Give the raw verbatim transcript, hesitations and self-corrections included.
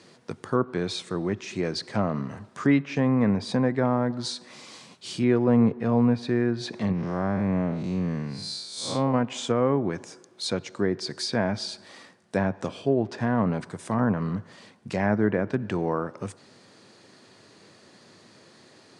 the purpose for which he has come, preaching in the synagogues, healing illnesses and rising, so much so with such great success that the whole town of Capharnaum gathered at the door of